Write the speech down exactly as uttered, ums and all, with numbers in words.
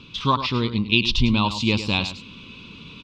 structure it in H T M L, C S S,